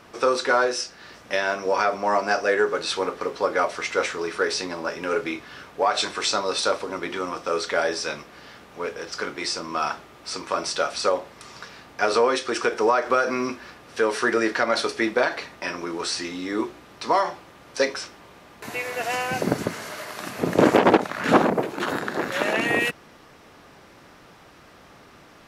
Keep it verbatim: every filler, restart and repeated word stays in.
with those guys, and we'll have more on that later, but just want to put a plug out for Stress Relief Racing and let you know to be watching for some of the stuff we're going to be doing with those guys, and it's going to be some uh, some fun stuff. So as always, please click the like button, feel free to leave comments with feedback, and we will see you tomorrow. Thanks.